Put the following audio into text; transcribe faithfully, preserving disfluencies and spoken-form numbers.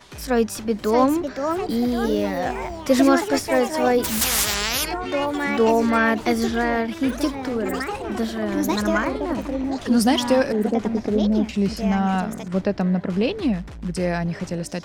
строить себе дом, строить себе дом и дом. Ты же можешь построить свой дома. дома. Это же архитектура. Это же ну, знаешь, нормально. Ну, знаешь, что ребята, которые научились на вот этом направлении, где они хотели стать